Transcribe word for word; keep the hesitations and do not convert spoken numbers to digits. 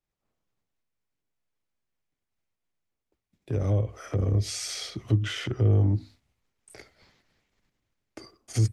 Ja, ja, es ist wirklich, ähm, es ist